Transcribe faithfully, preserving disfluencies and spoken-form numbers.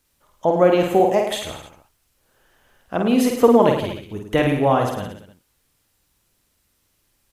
on Radio four Extra. And Music for Monarchy with Debbie Wiseman.